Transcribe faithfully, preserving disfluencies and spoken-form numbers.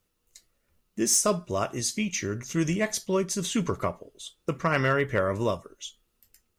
This subplot is featured through the exploits of supercouples, the primary pair of lovers.